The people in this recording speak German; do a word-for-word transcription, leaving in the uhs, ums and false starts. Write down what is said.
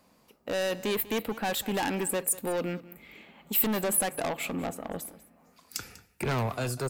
äh, D F B-Pokalspiele angesetzt wurden. Ich finde, das sagt auch schon was aus. Genau, also das